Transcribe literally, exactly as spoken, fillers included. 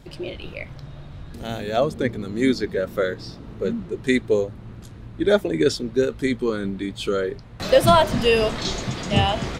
the community here? Uh, yeah, I was thinking the music at first, but the people, you definitely get some good people in Detroit. There's a lot to do, yeah.